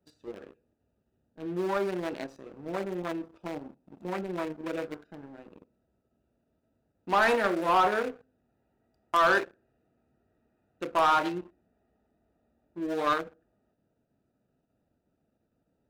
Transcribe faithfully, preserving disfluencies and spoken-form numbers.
story. Or more than one essay, more than one poem, more than one whatever kind of writing. Mine are water, art, the body, war,